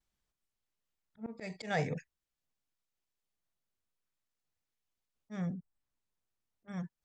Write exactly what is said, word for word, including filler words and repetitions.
東京行ってないよ。うん、うん。